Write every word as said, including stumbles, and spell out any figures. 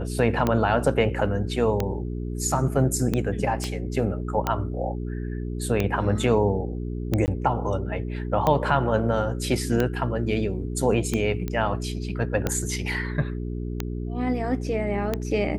所以他们来到这边可能就三分之一的价钱就能够按摩，所以他们就远道而来。然后他们呢，其实他们也有做一些比较奇奇怪怪的事情。啊，了解了解。